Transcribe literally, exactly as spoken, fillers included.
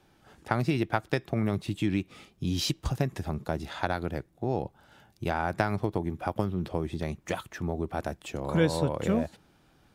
당시 이제 박 대통령 지지율이 이십 퍼센트 선까지 하락을 했고 야당 소속인 박원순 서울시장이 쫙 주목을 받았죠. 그랬었죠. 예.